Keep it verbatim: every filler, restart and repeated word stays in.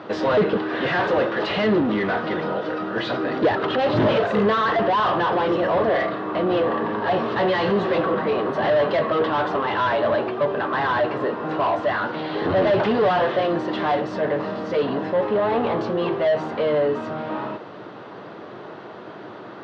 It's like, you have to like pretend you're not getting older or something. Yeah. Can I just say, it's not about not wanting to get older. I mean, I I mean, I use wrinkle creams. I like get Botox on my eye to like open up my eye because it falls down. Like I do a lot of things to try to sort of stay youthful feeling, and to me this is